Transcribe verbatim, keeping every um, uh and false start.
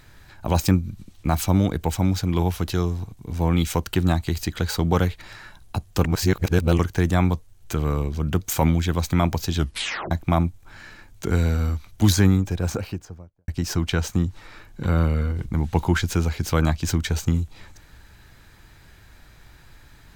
A vlastně na FAMu i po FAMu jsem dlouho fotil volné fotky v nějakých cyklech, souborech a to je belor, který dělám od, od dob FAMu, že vlastně mám pocit, že jak mám t, puzení teda zachycovat nějaký současný, nebo pokoušet se zachycovat nějaký současný